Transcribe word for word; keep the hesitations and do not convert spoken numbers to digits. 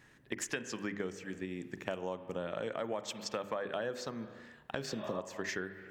extensively go through the, the catalog, but I, I watch some stuff. I, I have some I have some thoughts for sure.